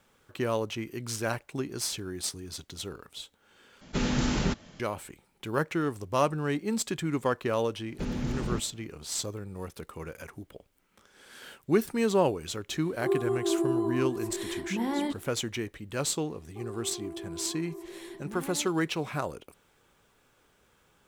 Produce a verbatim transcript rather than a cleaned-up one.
archaeology exactly as seriously as it deserves. Joffe, director of the Bob and Ray Institute of Archaeology at the University of Southern North Dakota at Hoople. With me, as always, are two academics from real institutions, Professor J P Dessel of the University of Tennessee and Professor Rachel Hallett.